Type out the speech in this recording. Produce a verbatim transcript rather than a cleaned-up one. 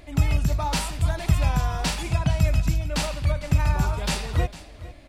And used about six hundred times. We got A M G in the motherfucking house.